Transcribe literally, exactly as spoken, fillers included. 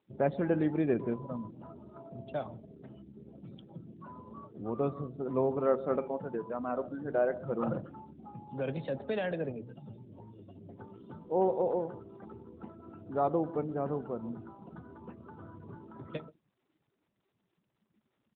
Special delivery देते हैं sir हम। अच्छा, वो तो लोग सड़कों से देते हैं, हम एरोप्लेन से डायरेक्ट करूँगा। घर की छत पे लैंड करेंगे सर? ओ ओ ओ ज़्यादा ऊपर नहीं, ज़्यादा ऊपर नहीं।